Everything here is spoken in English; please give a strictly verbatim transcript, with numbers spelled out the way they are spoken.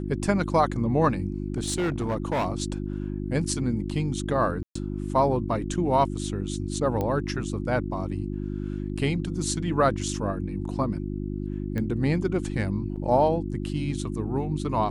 At ten o'clock in the morning, the Sieur de Lacoste, ensign in the King's Guards, followed by two officers and several archers of that body, came to the city registrar named Clement, and demanded of him all the keys of the rooms and offices